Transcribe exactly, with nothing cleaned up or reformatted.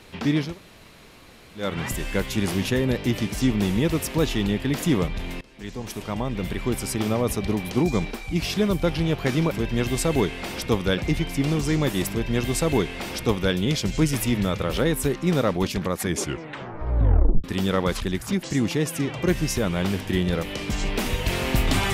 Переживание популярности как чрезвычайно эффективный метод сплочения коллектива. При том, что командам приходится соревноваться друг с другом, их членам также необходимо между собой, что вдаль эффективно взаимодействовать между собой, что в дальнейшем позитивно отражается и на рабочем процессе. Тренировать коллектив при участии профессиональных тренеров.